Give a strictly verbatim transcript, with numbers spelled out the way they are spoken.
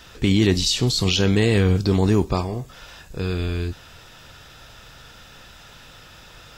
payer l'addition sans jamais euh, demander aux parents euh,